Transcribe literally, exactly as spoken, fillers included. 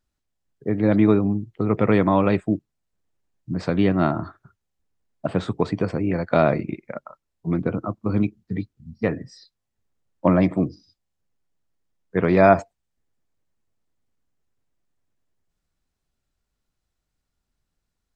Él era amigo de un otro perro llamado Laifu. Me salían a, a hacer sus cositas ahí a la calle, a cometer actos delin- delincuenciales con Laifu. Pero ya,